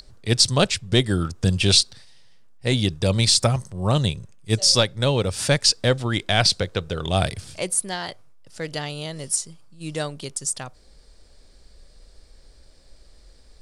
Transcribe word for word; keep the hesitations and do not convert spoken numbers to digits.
It's much bigger than just, hey, you dummy, stop running. It's so, like, no, it affects every aspect of their life. It's not for Diane. It's you don't get to stop